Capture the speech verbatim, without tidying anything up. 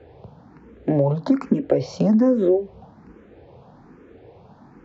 мультик непоседа зу.